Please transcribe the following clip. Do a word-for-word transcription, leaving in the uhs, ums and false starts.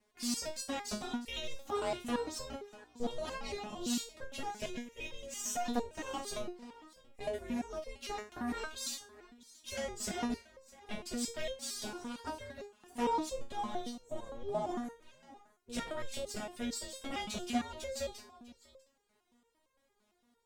six thousand eighty-five thousand, millennials projected eighty-seven thousand, and reality check perhaps. Gen Z anticipates one hundred thousand dollars or more. Generation Z faces financial challenges and